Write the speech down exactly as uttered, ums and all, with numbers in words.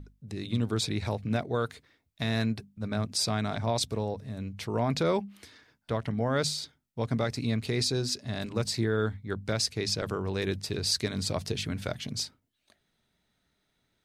the University Health Network, and the Mount Sinai Hospital in Toronto. Doctor Morris, welcome back to E M Cases, and let's hear your best case ever related to skin and soft tissue infections.